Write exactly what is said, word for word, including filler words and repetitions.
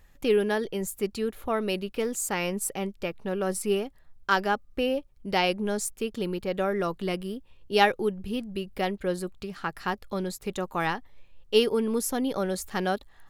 Tirunal institute for medical science and টেকনলজিয়ে Agappe diagnostic লিমিটেডৰ লগলাগি ইয়াৰ উদ্ভিদ বিজ্ঞান প্ৰযুক্তি শাখাত অনুষ্ঠিত কৰা এই উন্মোচনী অনুষ্ঠানত